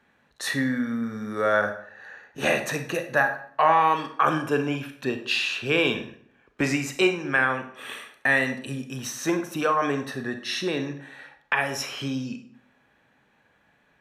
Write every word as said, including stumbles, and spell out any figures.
to, uh, yeah, to get that arm underneath the chin. Because he's in mount and he, he sinks the arm into the chin as he